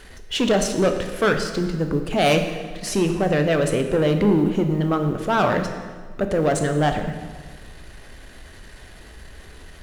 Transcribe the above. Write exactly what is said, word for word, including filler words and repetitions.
She just looked first into the bouquet to see whether there was a billet doux hidden among the flowers, but there was no letter.